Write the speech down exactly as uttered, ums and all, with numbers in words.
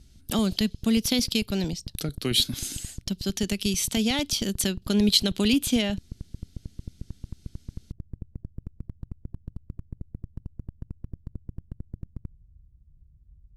О, ти поліцейський економіст. Так, точно. Тобто ти такий стоять, це економічна поліція.